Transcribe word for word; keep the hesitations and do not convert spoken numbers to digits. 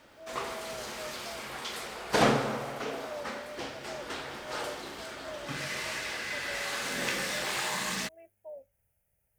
ไม่ปลุก